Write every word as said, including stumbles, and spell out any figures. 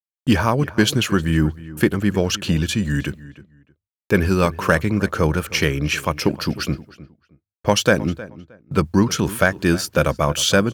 I Harvard Business Review finder vi vores kilde til Jytte. Den hedder Cracking the Code of Change fra to tusind. Påstanden: The brutal fact is that about seven